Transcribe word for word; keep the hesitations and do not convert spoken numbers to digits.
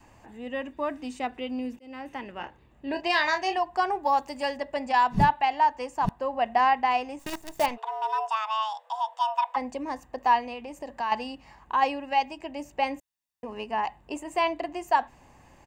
Bureau report दिशा update news के नाल धन्यवाद। लुधियाना के लोगों को बहुत जल्द पंजाब का पहला ते सब तो वड्डा डायलिसिस सेंटर मिलण जा रहा है। यह केंद्र पंचम हस्पताल नेड़े सरकारी आयुर्वैदिक डिस्पेंसरी होवेगा। इस सेंटर की सब